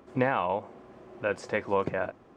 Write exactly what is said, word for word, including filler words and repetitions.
Now, let's take a look at